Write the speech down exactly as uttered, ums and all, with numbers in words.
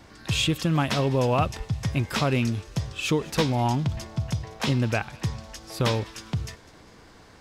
shifting my elbow up and cutting short to long in the back. So